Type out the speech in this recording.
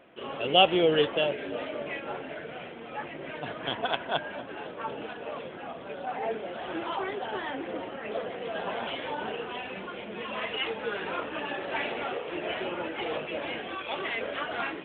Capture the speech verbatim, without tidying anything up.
I love you, Aretha.